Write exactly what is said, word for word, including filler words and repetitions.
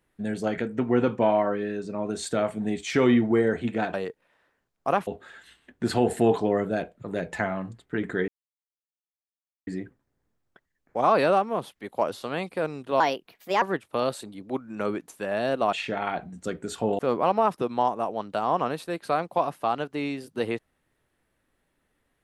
and there's like a, the, where the bar is and all this stuff, and they show you where he got I'd have this whole folklore of that of that town. It's pretty crazy. Wow, yeah, that must be quite something. And like, like for the average person, you wouldn't know it's there. Like shot, it's like this whole. So I might have to mark that one down honestly, because I'm quite a fan of these the history.